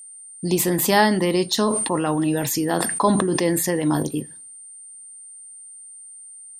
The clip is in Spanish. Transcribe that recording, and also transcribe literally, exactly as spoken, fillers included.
Licenciada en Derecho por la Universidad Complutense de Madrid.